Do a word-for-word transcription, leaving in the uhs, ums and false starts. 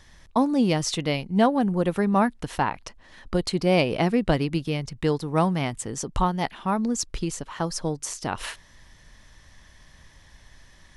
Only yesterday no one would have remarked the fact, but today everybody began to build romances upon that harmless piece of household stuff.